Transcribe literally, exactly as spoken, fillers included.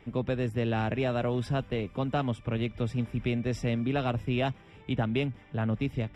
En COPE desde la Ría de Arousa te contamos proyectos incipientes en Vilagarcía y también la noticia